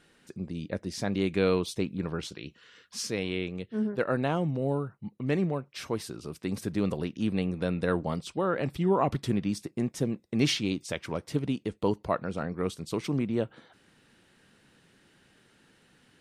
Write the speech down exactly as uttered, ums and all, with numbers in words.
in the at the San Diego State University, saying mm-hmm. there are now more, many more choices of things to do in the late evening than there once were, and fewer opportunities to intim- initiate sexual activity if both partners are engrossed in social media.